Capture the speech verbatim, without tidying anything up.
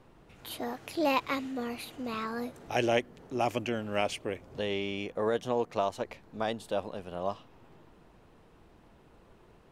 Chocolate and marshmallow. I like lavender and raspberry. The original classic. Mine's definitely vanilla.